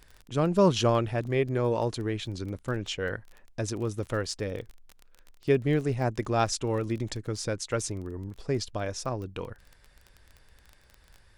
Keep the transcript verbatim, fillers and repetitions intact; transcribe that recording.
Jean Valjean had made no alterations in the furniture, as it was the first day. He had merely had the glass door leading to Cosette's dressing room replaced by a solid door.